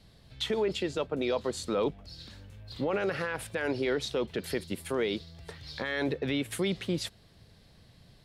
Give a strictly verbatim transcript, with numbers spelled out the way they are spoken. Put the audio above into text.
two inches up on the upper slope, one and a half down here, sloped at fifty-three, and the three-piece